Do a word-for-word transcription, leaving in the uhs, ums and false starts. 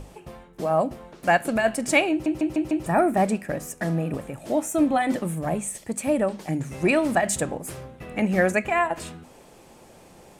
Well, that's about to change. Our Veggie Crisps are made with a wholesome blend of rice, potato, and real vegetables. And here's a catch.